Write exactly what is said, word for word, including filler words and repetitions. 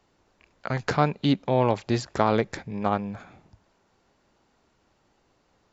I can't eat All of This Garlic Naan